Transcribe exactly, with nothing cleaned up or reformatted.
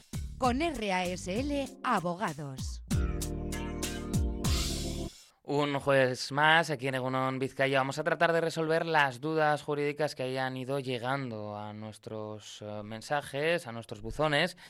Con R A S L Abogados. Un jueves más, aquí en Egunon Vizcaya, vamos a tratar de resolver las dudas jurídicas que hayan ido llegando a nuestros uh, mensajes, a nuestros buzones,